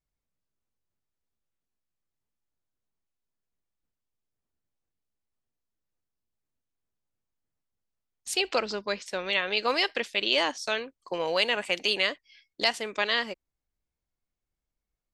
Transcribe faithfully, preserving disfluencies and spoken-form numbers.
Sí, por supuesto. Mira, mi comida preferida son, como buena argentina, las empanadas de